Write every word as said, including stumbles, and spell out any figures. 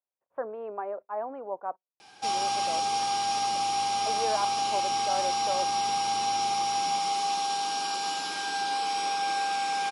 for me, my I only woke up two years ago, a year after COVID started, so